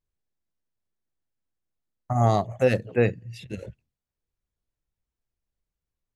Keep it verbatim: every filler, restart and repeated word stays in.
啊，对对，是的。